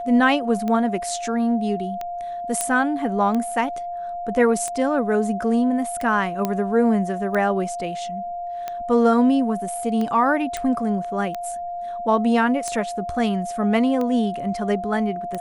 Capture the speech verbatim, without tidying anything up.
The night was one of extreme beauty. The sun had long set, but there was still a rosy gleam in the sky over the ruins of the railway station. Below me was the city already twinkling with lights, while beyond it stretched the plains for many a league until they blended with the